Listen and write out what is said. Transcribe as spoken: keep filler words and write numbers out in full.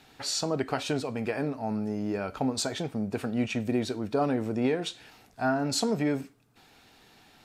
Some of the questions I've been getting on the uh, comment section from different YouTube videos that we've done over the years, and some of you have